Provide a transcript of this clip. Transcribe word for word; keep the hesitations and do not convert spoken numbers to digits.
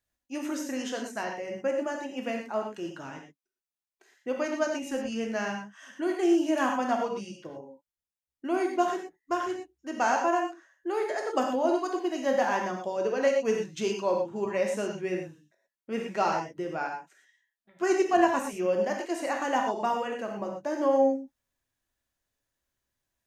yung frustrations natin, pwede nating i-vent out kay God. Yung pwede nating sabihin na, Lord, nahihirapan ako dito. Lord, bakit, bakit, di ba? Parang, Lord, ano ba to? Ano ba itong pinagdadaanan ko? Di ba? Like with Jacob who wrestled with with God, di ba? Pwede pala kasi yun. Dati kasi akala ko, bawal kang magtanong,